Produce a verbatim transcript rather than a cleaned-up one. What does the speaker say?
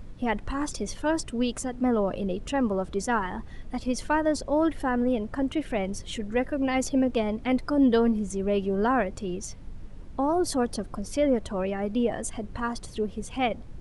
He had passed his first weeks at Mellor in a tremble of desire that his father's old family and country friends should recognize him again and condone his irregularities. All sorts of conciliatory ideas had passed through his head,